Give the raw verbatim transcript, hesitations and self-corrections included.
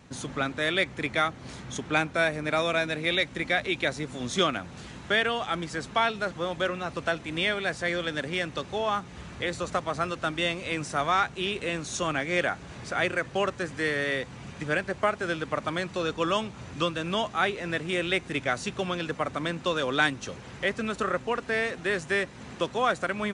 su planta eléctrica, su planta generadora de energía eléctrica y que así funcionan. Pero a mis espaldas podemos ver una total tiniebla, se ha ido la energía en Tocoa. Esto está pasando también en Sabá y en Zonaguera. O sea, hay reportes de diferentes partes del departamento de Colón donde no hay energía eléctrica, así como en el departamento de Olancho. Este es nuestro reporte desde Tocoa. Estaremos